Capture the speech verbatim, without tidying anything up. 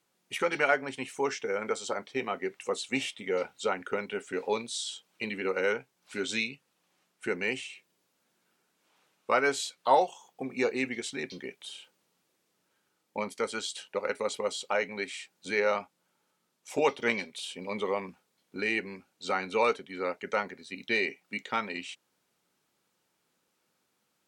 Ich könnte mir eigentlich nicht vorstellen, dass es ein Thema gibt, was wichtiger sein könnte für uns individuell, für Sie, für mich, weil es auch um Ihr ewiges Leben geht. Und das ist doch etwas, was eigentlich sehr vordringend in unserem Leben sein sollte, dieser Gedanke, diese Idee. Wie kann ich